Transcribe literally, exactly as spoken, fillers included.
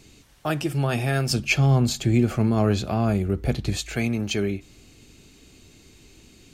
I give my hands a chance to heal from R S I, repetitive strain injury.